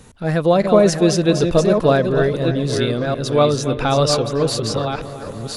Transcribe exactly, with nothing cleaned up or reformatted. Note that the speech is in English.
I have likewise visited the public library and museum, as well as the Palace of Rosenblatt.